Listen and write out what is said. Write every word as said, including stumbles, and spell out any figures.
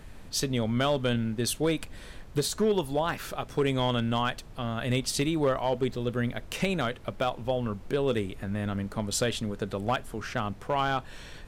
Sydney or Melbourne this week, the School of Life are putting on a night uh, in each city where I'll be delivering a keynote about vulnerability, and then I'm in conversation with the delightful Sian Pryor